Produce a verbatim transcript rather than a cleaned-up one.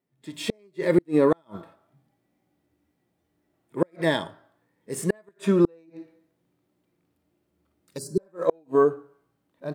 to change everything around. Right now. It's never too late. It's never over until